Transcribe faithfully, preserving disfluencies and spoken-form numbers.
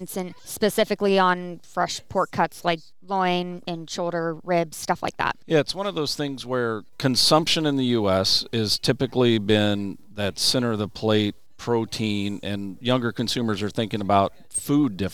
and specifically on fresh pork cuts like loin and shoulder, ribs, stuff like that. Yeah, it's one of those things where consumption in the U S is typically been that center of the plate protein, and younger consumers are thinking about food differently.